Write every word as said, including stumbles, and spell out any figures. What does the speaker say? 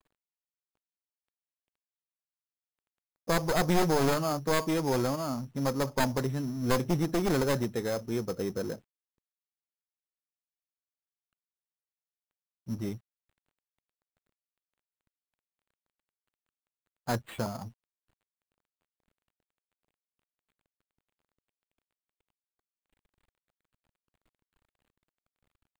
तो अब अब ये बोल रहे हो ना, तो आप ये बोल रहे हो ना कि मतलब कंपटीशन लड़की जीतेगी लड़का जीतेगा, आप ये बताइए पहले। जी अच्छा